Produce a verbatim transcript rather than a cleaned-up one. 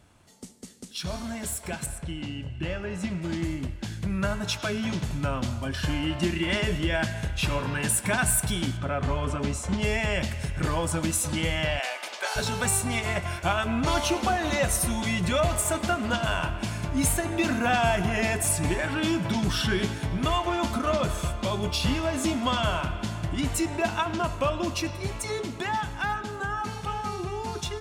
Черные сказки белой зимы на ночь поют нам большие деревья. Черные сказки про розовый снег, розовый снег даже во сне. А ночью по лесу идет сатана и собирает свежие души. Новую кровь получила зима, и тебя она получит, и тебя она